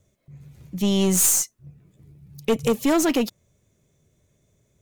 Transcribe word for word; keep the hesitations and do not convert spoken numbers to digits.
these, it, it feels like a